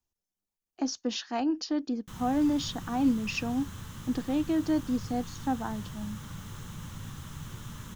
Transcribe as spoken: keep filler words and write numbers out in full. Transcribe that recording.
Es beschränkte die polnische Einmischung und regelte die Selbstverwaltung.